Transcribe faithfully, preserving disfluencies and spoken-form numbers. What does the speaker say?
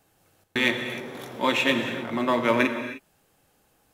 Очень много времени.